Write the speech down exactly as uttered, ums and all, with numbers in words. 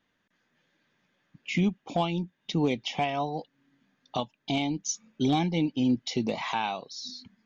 You point to a trail of ants landing into the house.